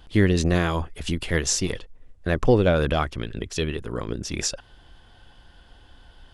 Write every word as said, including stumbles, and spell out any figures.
Here it is now, if you care to see it. And I pulled it out of the document and exhibited the Roman Zisa.